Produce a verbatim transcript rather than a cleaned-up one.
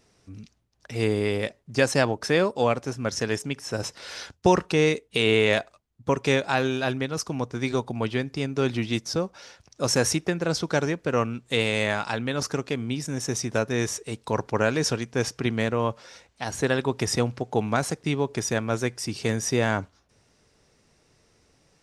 eh, ya sea boxeo o artes marciales mixtas, porque, eh, porque al, al menos como te digo, como yo entiendo el jiu-jitsu, o sea, sí tendrá su cardio, pero n- eh, al menos creo que mis necesidades eh, corporales ahorita es primero hacer algo que sea un poco más activo, que sea más de exigencia